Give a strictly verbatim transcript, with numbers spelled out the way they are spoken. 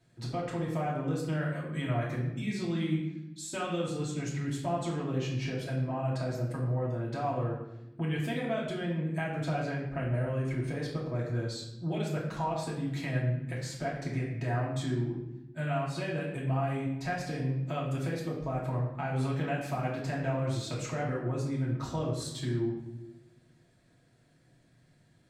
It's a buck twenty-five a listener. You know, I can easily sell those listeners through sponsor relationships and monetize them for more than a dollar. When you're thinking about doing advertising primarily through Facebook like this, what is the cost that you can expect to get down to? And I'll say that in my testing of the Facebook platform, I was looking at five to ten dollars a subscriber. It wasn't even close to